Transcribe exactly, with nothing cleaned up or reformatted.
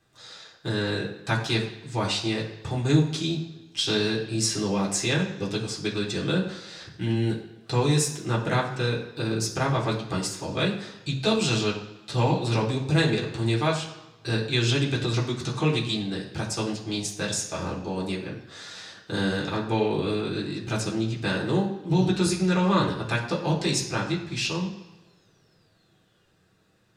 takie właśnie pomyłki czy insynuacje, do tego sobie dojdziemy, to jest naprawdę sprawa wagi państwowej i dobrze, że to zrobił premier, ponieważ jeżeli by to zrobił ktokolwiek inny, pracownik ministerstwa albo nie wiem, albo pracownik I P N u, byłoby to zignorowane, a tak to o tej sprawie piszą